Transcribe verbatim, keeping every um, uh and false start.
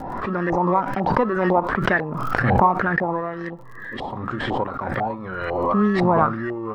Puis dans des endroits, en tout cas des endroits plus calmes, ouais. Pas en plein cœur de la ville. Je crois plus que c'est sur la campagne, euh, oui, voilà. Un lieu